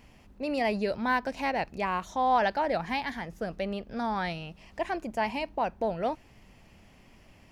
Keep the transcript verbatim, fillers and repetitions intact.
ไม่มีอะไรเยอะมากก็แค่แบบยาข้อแล้วก็เดี๋ยวให้อาหารเสริมไปนิดหน่อยก็ทำจิตใจให้ปลอดโปร่งโล่ง